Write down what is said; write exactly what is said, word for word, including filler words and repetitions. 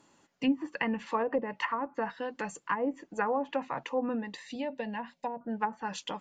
Dies ist eine Folge der Tatsache, dass Eis Sauerstoffatome mit vier benachbarten Wasserstoffen